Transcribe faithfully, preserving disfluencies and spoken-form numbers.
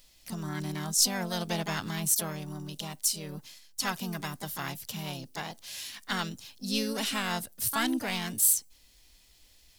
Come on, and I'll share a little bit about my story when we get to talking about the five K. But um, you have fun grants